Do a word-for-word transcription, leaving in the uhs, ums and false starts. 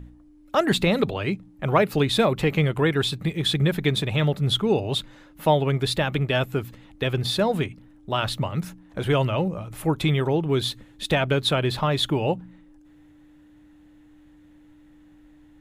Understandably, and rightfully so, taking a greater significance in Hamilton schools following the stabbing death of Devin Selvey last month. As we all know, uh, the fourteen-year-old was stabbed outside his high school.